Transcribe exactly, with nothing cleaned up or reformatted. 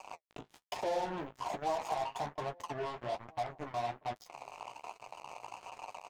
Quellen mit hoher Farbtemperatur werden allgemein als